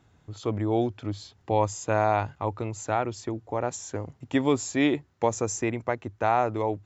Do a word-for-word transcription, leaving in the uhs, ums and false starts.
sobre outros possa alcançar o seu coração e que você possa ser impactado ao